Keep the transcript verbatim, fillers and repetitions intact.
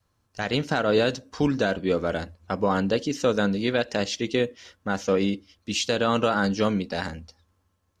در این فرآیند پول در بیاورند و با اندکی سازندگی و تشریک مساعی بیشتر آن را انجام میدهند.